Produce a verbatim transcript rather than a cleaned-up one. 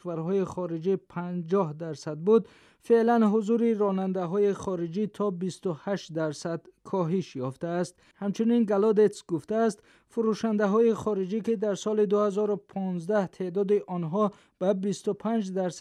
کشورهای خارجی پنجاه درصد بود، فعلا حضور راننده های خارجی تا بیست و هشت درصد کاهش یافته است. همچنین گلادتس گفته است فروشنده های خارجی که در سال دو هزار و پانزده تعداد آنها به بیست و پنج درصد